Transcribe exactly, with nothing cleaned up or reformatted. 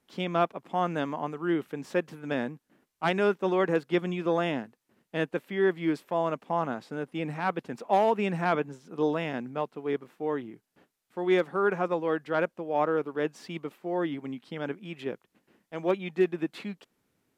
came up upon them on the roof and said to the men, I know that the Lord has given you the land, and that the fear of you has fallen upon us, and that the inhabitants, all the inhabitants of the land, melt away before you. For we have heard how the Lord dried up the water of the Red Sea before you when you came out of Egypt, and what you did to the two